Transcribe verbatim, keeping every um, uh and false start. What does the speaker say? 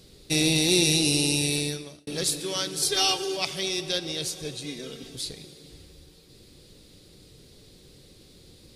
لست أنساه وحيدا يستجير الحسين.